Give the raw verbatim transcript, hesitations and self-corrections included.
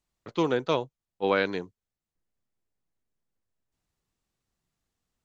Cartoon então? Ou é anime?